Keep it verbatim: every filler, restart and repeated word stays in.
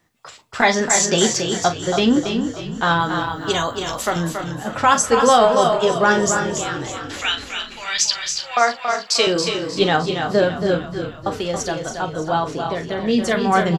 present, present state, state of living, living. Um, um, you know, you know, from, from across the globe, globe it runs the gamut. From, from poorest to, to, you know, you know the, the, the wealthiest of the, of the wealthy. Their, their needs are more than